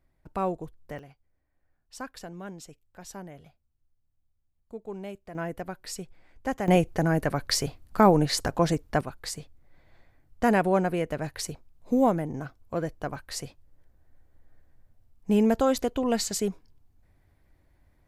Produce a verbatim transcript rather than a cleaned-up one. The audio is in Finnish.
Paukuttele, Saksan mansikka sanele. Kukun neittä naitavaksi, tätä neittä naitavaksi, kaunista kosittavaksi. Tänä vuonna vietäväksi, huomenna otettavaksi. Niin mä toiste tullessasi